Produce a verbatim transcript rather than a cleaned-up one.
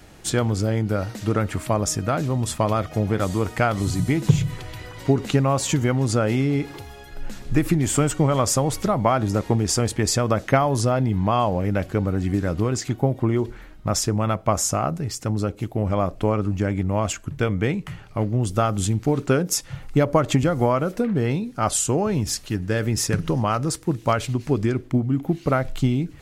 Temos ainda durante o Fala Cidade, vamos falar com o vereador Carlos Ibit, porque nós tivemos aí definições com relação aos trabalhos da Comissão Especial da Causa Animal aí na Câmara de Vereadores, que concluiu na semana passada. Estamos aqui com o relatório do diagnóstico também, alguns dados importantes e a partir de agora também ações que devem ser tomadas por parte do poder público para que